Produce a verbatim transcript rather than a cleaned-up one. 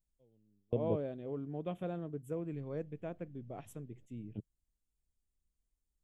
اه ونظبط. يعني هو الموضوع فعلا لما بتزود الهوايات بتاعتك بيبقى احسن بكتير.